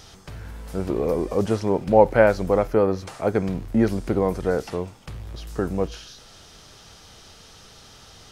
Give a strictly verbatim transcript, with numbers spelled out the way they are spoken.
It's uh, just a little more passing, but I feel I can easily pick on to that, so it's pretty much